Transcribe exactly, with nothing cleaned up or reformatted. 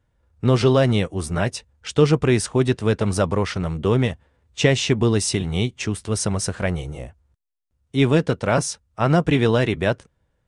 Но желание узнать, что же происходит в этом заброшенном доме, чаще было сильней чувства самосохранения. И в этот раз она привела ребят